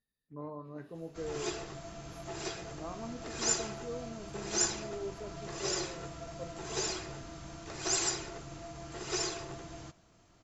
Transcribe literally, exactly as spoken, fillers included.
No, no es como que nada más escucho la canción o si no me gusta artista en particular.